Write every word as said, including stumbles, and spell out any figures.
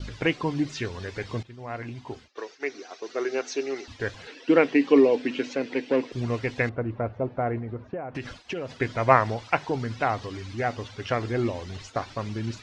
precondizione per continuare l'incontro mediato dalle Nazioni Unite. Durante i colloqui c'è sempre qualcuno che tenta di far saltare i negoziati. Ce lo aspettavamo, ha commentato l'inviato speciale dell'ONU Staffan de Mistura.